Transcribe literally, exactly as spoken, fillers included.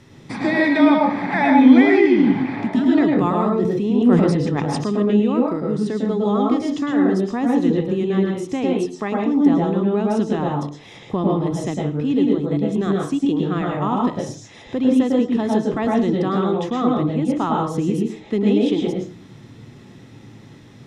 Stand up and leave! The governor borrowed the theme for his address from a New Yorker who served the longest term as President of the United States, Franklin Delano Roosevelt. Cuomo has said repeatedly that he's not seeking higher office, but he says because of President Donald Trump and his policies, the nation is